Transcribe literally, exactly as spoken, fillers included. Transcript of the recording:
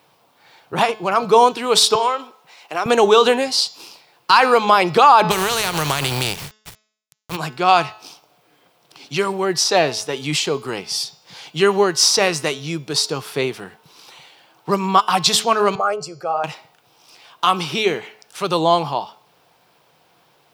right? When I'm going through a storm and I'm in a wilderness, I remind God, but really I'm reminding me. I'm like, God, your word says that you show grace. Your word says that you bestow favor. Remi- I just want to remind you, God, I'm here for the long haul.